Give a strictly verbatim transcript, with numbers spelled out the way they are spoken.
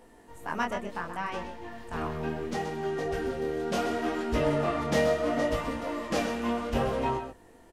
สามารถจะติดตามได้เจ้า